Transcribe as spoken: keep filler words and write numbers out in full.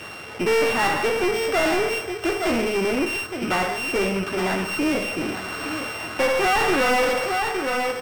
They have different spellings, different meanings, but same pronunciation. The third word, third word